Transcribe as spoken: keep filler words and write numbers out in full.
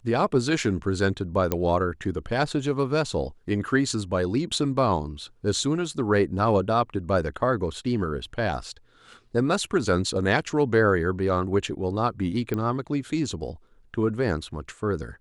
The opposition presented by the water to the passage of a vessel increases by leaps and bounds as soon as the rate now adopted by the cargo steamer is passed, and thus presents a natural barrier beyond which it will not be economically feasible to advance much further.